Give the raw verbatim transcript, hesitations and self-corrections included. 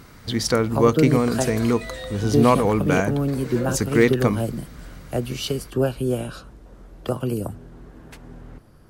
We started working on it, saying, look, this is not all bad. It's a great company. La duchesse douairière d'Orléans.